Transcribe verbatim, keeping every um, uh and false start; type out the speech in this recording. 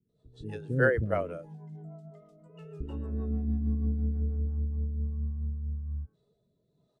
She is very proud of.